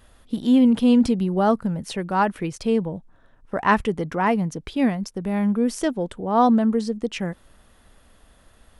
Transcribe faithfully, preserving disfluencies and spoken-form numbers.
He even came to be welcome at Sir Godfrey's table, for after the dragon's appearance the Baron grew civil to all members of the church.